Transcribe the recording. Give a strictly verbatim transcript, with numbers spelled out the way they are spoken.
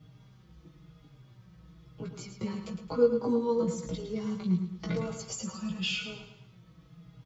У тебя такой голос приятный, у вас все хорошо.